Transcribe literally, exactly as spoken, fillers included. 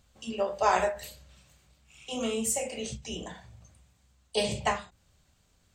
y lo parte. Y me dice: Cristina, esta